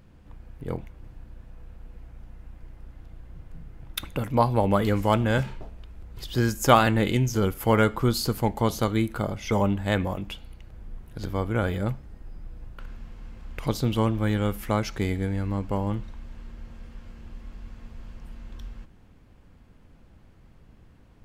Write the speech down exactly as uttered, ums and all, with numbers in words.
Jo. Das machen wir mal irgendwann, ne? Ich besitze eine Insel vor der Küste von Costa Rica. John Hammond. Also war wieder hier. Trotzdem sollten wir hier das Fleischgehege hier mal bauen.